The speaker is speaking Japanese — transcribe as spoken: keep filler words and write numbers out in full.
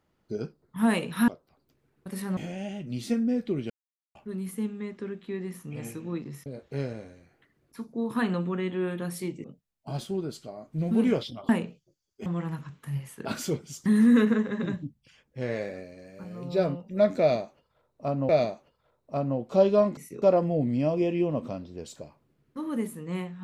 くはい、はい。かった。私、あの、ええ、にせんメートルじにせんメートル級ですゃん。ね。すごいです。ええ、ええ。そこ、はい、登れるらしいです。あ、そうですか。登りはうん。しなかっはい。た。登らなかったであ、す。そうですか。あへえ、じゃあ、の、なんか、あの、あの、海岸ですよ。からもう見上げるような感じですか。そうですね。